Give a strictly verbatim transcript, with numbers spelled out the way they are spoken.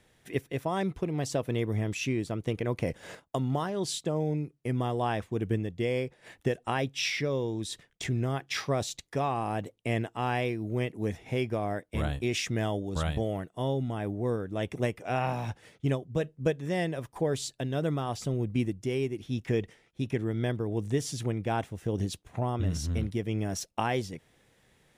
If if I'm putting myself in Abraham's shoes, I'm thinking, okay, a milestone in my life would have been the day that I chose to not trust God and I went with Hagar and right. Ishmael was right. born. Oh my word. Like, like, ah, uh, you know, but, but then of course, another milestone would be the day that he could, he could remember, well, this is when God fulfilled his promise mm-hmm. in giving us Isaac.